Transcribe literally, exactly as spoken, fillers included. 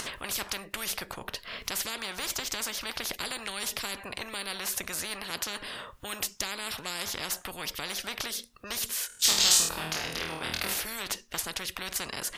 Und ich habe dann durchgeguckt. Das war mir wichtig, dass ich wirklich alle Neuigkeiten in meiner Liste gesehen hatte und danach war ich erst beruhigt, weil ich wirklich nichts verpassen konnte in dem Moment, gefühlt, was natürlich Blödsinn ist.